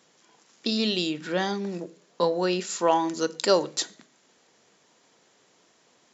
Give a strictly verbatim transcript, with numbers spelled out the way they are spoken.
Billy ran away from the goat.